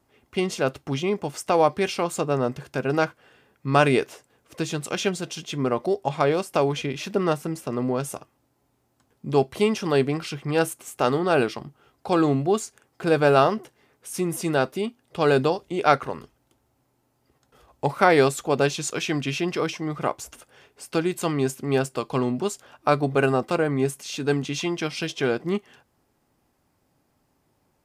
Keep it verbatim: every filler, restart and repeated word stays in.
Pięć lat później powstała pierwsza osada na tych terenach, Marietta. W tysiąc osiemset trzecim roku Ohio stało się siedemnastym stanem U S A. Do pięciu największych miast stanu należą Columbus, Cleveland, Cincinnati, Toledo i Akron. Ohio składa się z osiemdziesięciu ośmiu hrabstw. Stolicą jest miasto Columbus, a gubernatorem jest siedemdziesięciosześcioletni